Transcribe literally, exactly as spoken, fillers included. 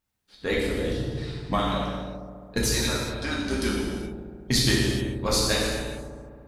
Zeker weten. Maar het is de, de, de is binnen. Was echt